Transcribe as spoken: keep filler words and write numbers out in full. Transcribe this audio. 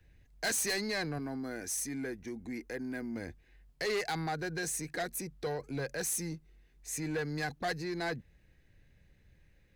Esia nye nɔnɔme si le dzogoe ene me eye amadede sikatitɔ le esi si le miakpadzi na